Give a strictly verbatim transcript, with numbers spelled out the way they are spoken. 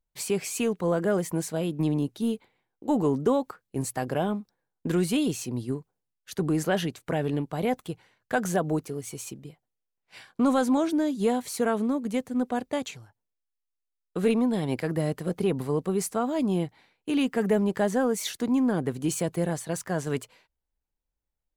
Всех сил полагалась на свои дневники, Google Док, Instagram, друзей и семью, чтобы изложить в правильном порядке, как заботилась о себе. Но, возможно, я все равно где-то напортачила. Временами, когда этого требовало повествование, или когда мне казалось, что не надо в десятый раз рассказывать,